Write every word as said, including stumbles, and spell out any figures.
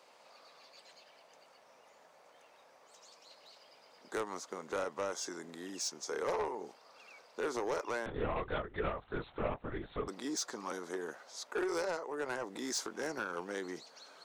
The government's going to drive by, see the geese, and say, oh, there's a wetland, y'all got to get off this property so the geese can live here. Screw that, we're going to have geese for dinner, or maybe